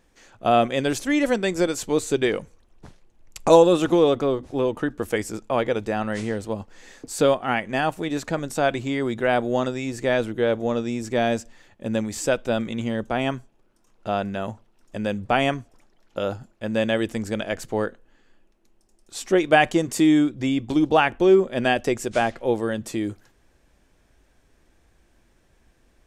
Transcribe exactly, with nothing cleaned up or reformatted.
Um, and there's three different things that it's supposed to do. Oh, those are cool little, little creeper faces. Oh, I got a down right here as well. So, all right, now if we just come inside of here, we grab one of these guys, we grab one of these guys, and then we set them in here. Bam. Uh, no. And then bam. Uh, and then everything's going to export straight back into the blue, black, blue, and that takes it back over into